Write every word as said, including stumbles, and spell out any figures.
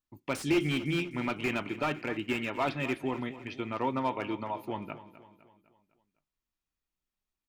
В последние дни мы могли наблюдать проведение важной реформы Международного валютного фонда.